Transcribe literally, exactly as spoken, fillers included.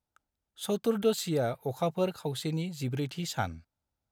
चतुर्दशीआ अखाफोर खावसेनि जिब्रैथि सान।